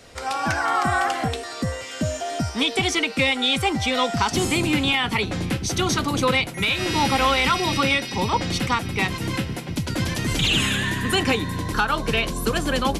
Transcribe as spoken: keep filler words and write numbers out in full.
日テレシェネックにせんきゅうの歌手デビューにあたり、視聴者投票でメインボーカルを選ぼうというこの企画。前回カラオケでそれぞれの